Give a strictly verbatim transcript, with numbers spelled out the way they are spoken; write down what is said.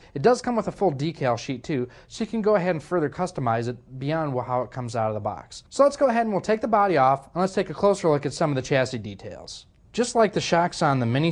It does come with a full decal sheet too, so you can go ahead and further customize it beyond how it comes out of the box. So let's go ahead and we'll take the body off and let's take a closer look at some of the chassis details. Just like the shocks on the Mini